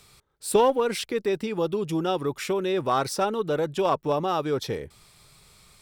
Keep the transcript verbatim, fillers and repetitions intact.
સો વર્ષ કે તેથી વધુ જૂના વૃક્ષોને વારસાનો દરજ્જો આપવામાં આવ્યો છે.